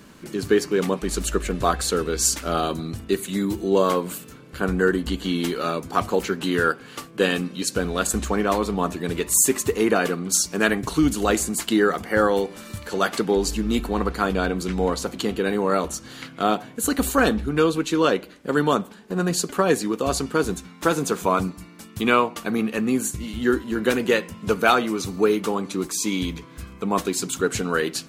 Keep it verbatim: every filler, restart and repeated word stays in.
is basically a monthly subscription box service. Um, if you love kind of nerdy, geeky uh, pop culture gear, then you spend less than twenty dollars a month. You're going to get six to eight items, and that includes licensed gear, apparel, collectibles, unique one-of-a-kind items, and more, stuff you can't get anywhere else. Uh, it's like a friend who knows what you like every month, and then they surprise you with awesome presents. Presents are fun, you know? I mean, and these, you're, you're going to get, the value is way going to exceed the monthly subscription rate.